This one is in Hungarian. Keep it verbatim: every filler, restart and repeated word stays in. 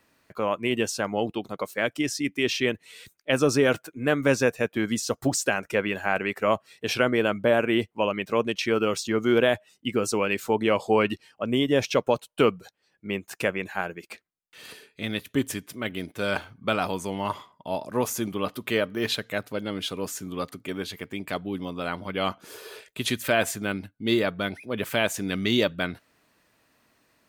a négyes számú autóknak a felkészítésén. Ez azért nem vezethető vissza pusztán Kevin Harvickra, és remélem Berry, valamint Rodney Childers jövőre igazolni fogja, hogy a négyes csapat több, mint Kevin Harvick. Én egy picit megint belehozom a, a rossz indulatú kérdéseket, vagy nem is a rossz indulatú kérdéseket, inkább úgy mondanám, hogy a kicsit felszínen mélyebben, vagy a felszínen mélyebben